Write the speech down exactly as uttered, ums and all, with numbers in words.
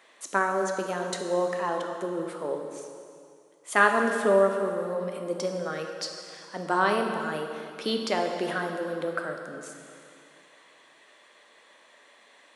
Sparrows began to walk out of the roof holes. Sat on the floor of her room in the dim light, and by and by peeped out behind the window curtains.